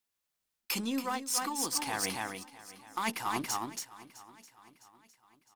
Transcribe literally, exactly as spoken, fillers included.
Can you write scores, Carrie? I can't.